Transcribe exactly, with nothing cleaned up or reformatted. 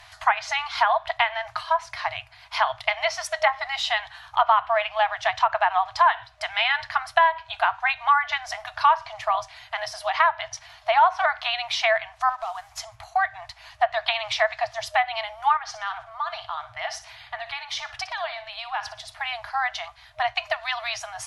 Pricing helped, and then cost-cutting helped. And this is the definition of operating leverage. I talk about it all the time. Demand comes back, you got great margins and good cost controls, and this is what happens. They also are gaining share in Vrbo, and it's important that they're gaining share because they're spending an enormous amount of money on this, and they're gaining share particularly in the U S, which is pretty encouraging. But I think the real reason this